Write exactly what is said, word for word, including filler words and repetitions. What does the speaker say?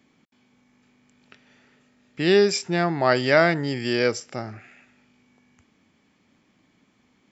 песня моя невеста